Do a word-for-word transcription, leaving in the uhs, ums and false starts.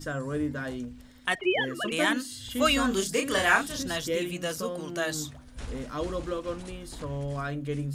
already dying. Adrian foi um dos declarantes nas dívidas ocultas. Auto block on me, so I'm getting